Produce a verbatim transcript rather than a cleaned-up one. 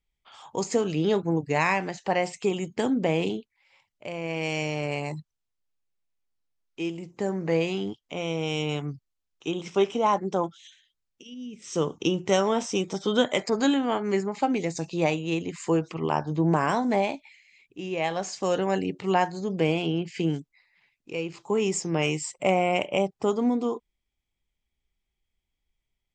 Ou se eu li em algum lugar, mas parece que ele também é, ele também é, ele foi criado, então isso. Então assim, tá tudo é tudo ali uma mesma família, só que aí ele foi pro lado do mal, né? E elas foram ali pro lado do bem, enfim. E aí ficou isso, mas é, é todo mundo.